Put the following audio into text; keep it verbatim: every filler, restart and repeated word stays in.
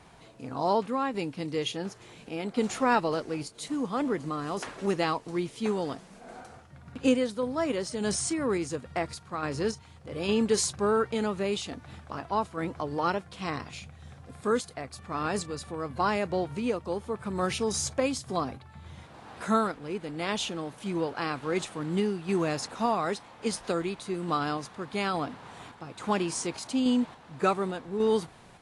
in all driving conditions and can travel at least two hundred miles without refueling. It is the latest in a series of X Prizes that aim to spur innovation by offering a lot of cash. The first X Prize was for a viable vehicle for commercial spaceflight. Currently, the national fuel average for new U S cars is thirty-two miles per gallon. By twenty sixteen, government rules